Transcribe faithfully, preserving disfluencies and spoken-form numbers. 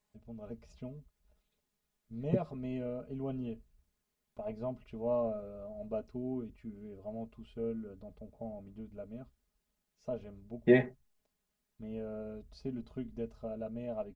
répondre à la question. Mer, mais euh, éloignée. Par exemple, tu vois, euh, en bateau et tu es vraiment tout seul euh, dans ton coin au milieu de la mer. Ça, j'aime beaucoup. Ok. Mais euh, tu sais, le truc d'être à la mer avec